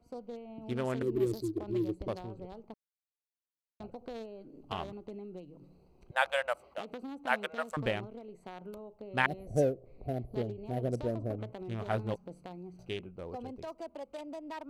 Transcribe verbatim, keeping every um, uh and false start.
de y no van meses cuando ya estén dadas de alta. Tiempo que todavía no tienen vello. Not good enough from Dumb. Not good enough from Bam. Matt Hurt, hamstring. Not gonna blame him. You know, has no skated though. Comentó que pretenden dar